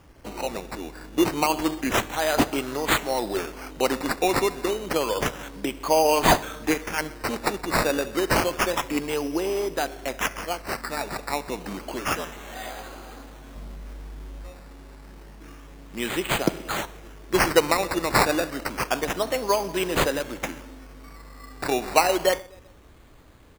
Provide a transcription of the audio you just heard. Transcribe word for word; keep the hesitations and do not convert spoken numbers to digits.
coming to. This mountain inspires in no small way, but it is also dangerous because they can teach you to celebrate success in a way that extracts Christ out of the equation. Musicians, this is the mountain of celebrities, and there's nothing wrong being a celebrity, provided